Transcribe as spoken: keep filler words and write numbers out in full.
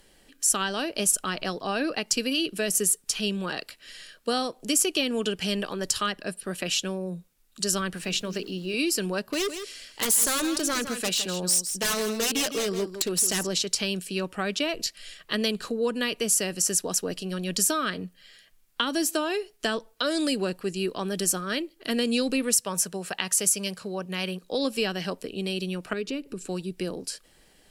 Silo, S I L O, activity versus teamwork. Well, this again will depend on the type of professional design professional that you use and work with. As some design professionals, they'll immediately look to establish a team for your project and then coordinate their services whilst working on your design. Others, though, they'll only work with you on the design, and then you'll be responsible for accessing and coordinating all of the other help that you need in your project before you build.